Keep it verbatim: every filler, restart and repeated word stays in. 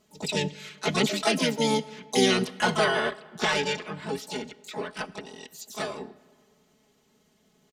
between Adventures by Disney and other guided or hosted tour companies. So